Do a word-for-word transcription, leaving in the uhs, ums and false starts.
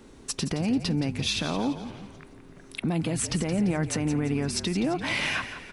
Today to make a show. My guest today in the Art Zany Radio studio